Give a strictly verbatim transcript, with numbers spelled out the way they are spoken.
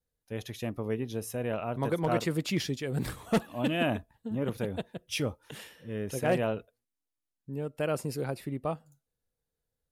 to jeszcze chciałem powiedzieć, że serial Altered Mogę, Star... mogę cię wyciszyć ewentualnie. O nie, nie rób tego. Cio. Serial... Nie, teraz nie słychać Filipa?